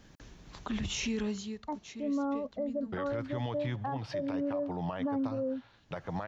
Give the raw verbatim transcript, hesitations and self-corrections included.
Включи rozetку через пять минут. Cred că motiv bun să-i tai capul lui maică ta. Dacă mai